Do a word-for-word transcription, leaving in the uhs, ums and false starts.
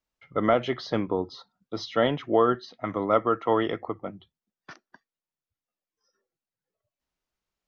The magic symbols, the strange words and the laboratory equipment.